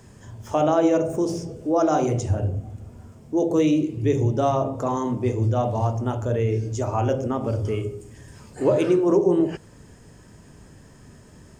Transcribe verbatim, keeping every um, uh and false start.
फ़ला यरफुस वला यजहल, वो कोई बेहुदा काम बेहुदा बात ना करे, जहालत ना बरते। व इनिमरुउन